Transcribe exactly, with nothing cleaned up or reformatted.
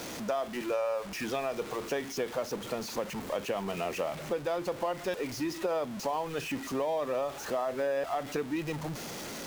dabilă și zona de protecție ca să putem să facem acea amenajare. Pe de altă parte, există faună și floră care ar trebui din punct